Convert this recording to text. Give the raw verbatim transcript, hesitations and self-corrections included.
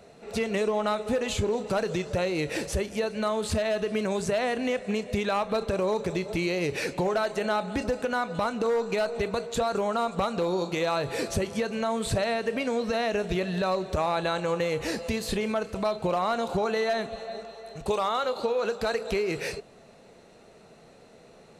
ने रोना फिर शुरू कर दिता है। सैयदना उसैद बिन हुज़ैर ने अपनी तिलावत रोक दी है। घोड़ा जनाब बिदकना बंद हो गया ते बच्चा रोना बंद हो गया है। सैयदना उसैद बिन हुज़ैर रज़ियल्लाहु ताला अन्हु ने तीसरी मरतबा कुरान खोले है। कुरान खोल करके